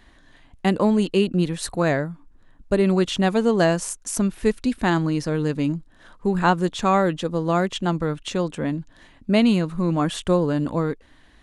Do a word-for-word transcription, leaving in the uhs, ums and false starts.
and only eight meters square, but in which nevertheless some fifty families are living who have the charge of a large number of children, many of whom are stolen or